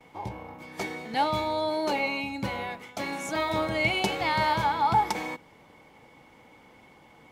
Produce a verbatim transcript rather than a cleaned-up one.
knowing there is only now.